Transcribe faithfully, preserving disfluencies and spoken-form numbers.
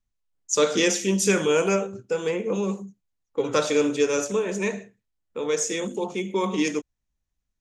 Só que esse fim de semana também vamos, como tá chegando o Dia das Mães, né? Então vai ser um pouquinho corrido.